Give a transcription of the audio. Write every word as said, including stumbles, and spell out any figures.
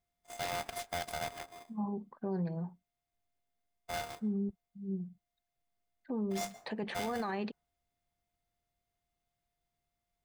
어, 그러네요. 음, 음. 좀 되게 좋은 아이디